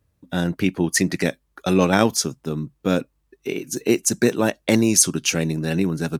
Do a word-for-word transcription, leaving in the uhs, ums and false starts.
and people seem to get a lot out of them. But it's it's a bit like any sort of training that anyone's ever